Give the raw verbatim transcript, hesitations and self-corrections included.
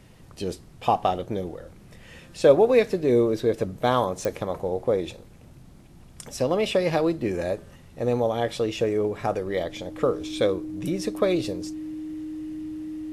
just pop out of nowhere. So what we have to do is we have to balance that chemical equation. So let me show you how we do that, and then we'll actually show you how the reaction occurs. So these equations